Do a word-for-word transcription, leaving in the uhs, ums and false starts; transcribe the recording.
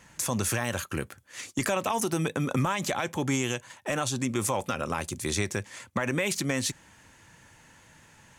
van de Vrijdagclub. Je kan het altijd een, een, een maandje uitproberen. En als het niet bevalt, nou dan laat je het weer zitten. Maar de meeste mensen